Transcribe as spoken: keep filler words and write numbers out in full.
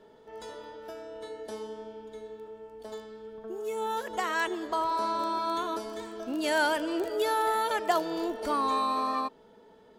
Nhớ đàn bò, nhớ nhớ đồng cỏ,